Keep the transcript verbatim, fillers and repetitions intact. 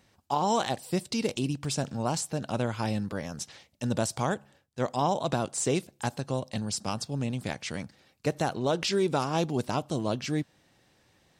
All at fifty to eighty percent less than other high-end brands. And the best part? They're all about safe, ethical, and responsible manufacturing. Get that luxury vibe without the luxury.